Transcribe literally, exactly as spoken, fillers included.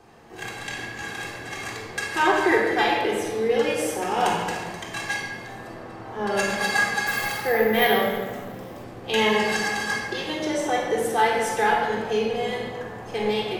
Copper pipe is really soft um, for a metal, and even just like the slightest drop in the pavement can make a